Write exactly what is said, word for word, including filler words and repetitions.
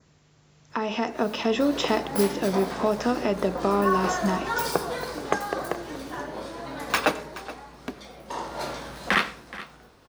I had a casual chat with a reporter at the bar last night.